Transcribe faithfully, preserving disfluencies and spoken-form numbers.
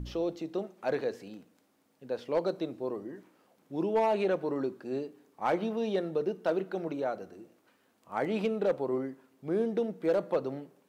சோசித்தும் அர்ஹசி. இந்த ஸ்லோகத்தின் பொருள், உருவாகிற பொருளுக்கு அழிவு என்பது தவிர்க்க முடியாதது. அழிகின்ற பொருள் மீண்டும் பிறப்பதும்